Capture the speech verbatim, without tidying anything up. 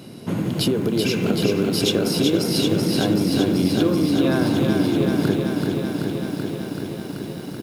Те бреши, которые сейчас есть, они заведут меня